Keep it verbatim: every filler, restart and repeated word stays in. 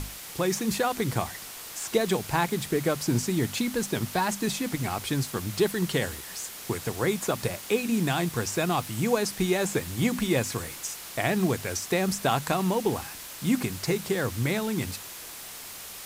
Place in shopping cart. Schedule package pickups and see your cheapest and fastest shipping options from different carriers, with the rates up to eighty-nine percent off U S P S and U P S rates. And with the Stamps dot com mobile app, you can take care of mailing and